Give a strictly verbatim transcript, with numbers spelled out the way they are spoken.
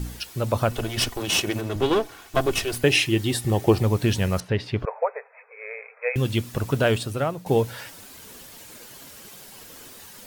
набагато раніше, коли ще війни не було, мабуть, через те, що я дійсно кожного тижня на сесії проходять, і я іноді прокидаюся зранку,